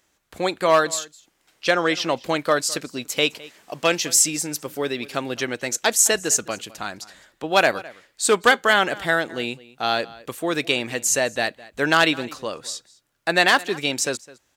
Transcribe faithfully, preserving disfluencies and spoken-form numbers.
point guards, generational point guards typically take a bunch of seasons before they become legitimate things. I've said this a bunch of times, but whatever. So Brett Brown apparently, uh, before the game, had said that they're not even close. And then after the game says,